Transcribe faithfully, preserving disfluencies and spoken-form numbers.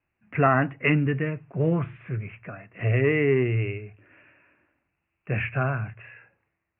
plant Ende der Großzügigkeit. Hey, der Staat